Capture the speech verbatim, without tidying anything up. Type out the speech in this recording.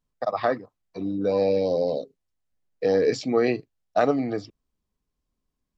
على حاجه ال- آه، اسمه ايه؟ انا بالنسبه